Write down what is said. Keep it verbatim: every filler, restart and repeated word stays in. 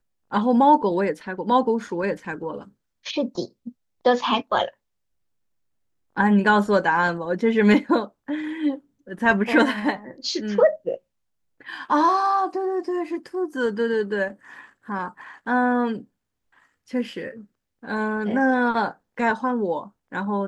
然后猫狗我也猜过，猫狗鼠我也猜过了。是的，都猜过了。啊，你告诉我答案吧，我确实没有，我猜不出来。嗯，是兔嗯，子。哦，对对对，是兔子，对对对。好，嗯，确实，嗯，对。那该换我，然后。